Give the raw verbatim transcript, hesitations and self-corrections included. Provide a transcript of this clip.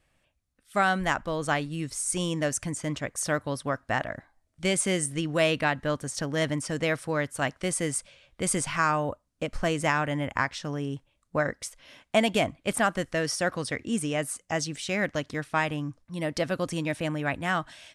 From that bullseye, you've seen those concentric circles work better. This is the way God built us to live. And so therefore it's like, this is, this is how it plays out and it actually works. And again, it's not that those circles are easy, as, as you've shared, like you're fighting, you know, difficulty in your family right now,